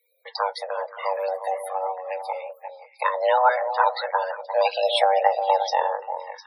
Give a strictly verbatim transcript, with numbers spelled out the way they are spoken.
It talks about having a good phone with you. God nowhere talks about making sure that it's uh,